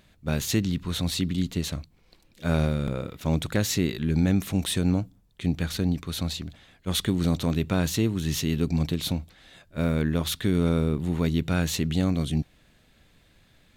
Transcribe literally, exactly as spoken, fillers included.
bah, c'est de l'hyposensibilité, ça. Euh, enfin, en tout cas, c'est le même fonctionnement qu'une personne hyposensible. Lorsque vous n'entendez pas assez, vous essayez d'augmenter le son. Euh, lorsque euh, vous ne voyez pas assez bien dans une